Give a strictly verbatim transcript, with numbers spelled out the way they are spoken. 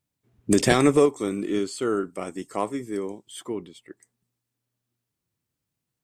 The Town of Oakland is served by the Coffeyville School District.